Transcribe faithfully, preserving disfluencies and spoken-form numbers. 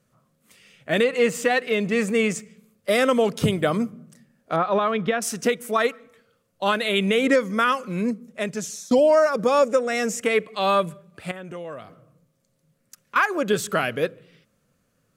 And it is set in Disney's Animal Kingdom, uh, allowing guests to take flight on a native mountain and to soar above the landscape of Pandora. I would describe it